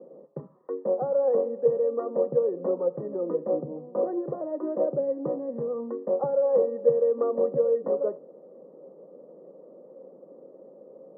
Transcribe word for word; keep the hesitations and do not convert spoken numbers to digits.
Ara idere mamujo ijuka